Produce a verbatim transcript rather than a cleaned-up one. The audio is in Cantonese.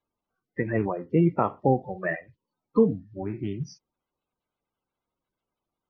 定係維基百科個名都唔會顯示